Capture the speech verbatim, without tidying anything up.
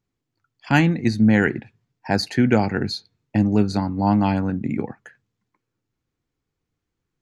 Hine is married, has two daughters, and lives on Long Island, New York.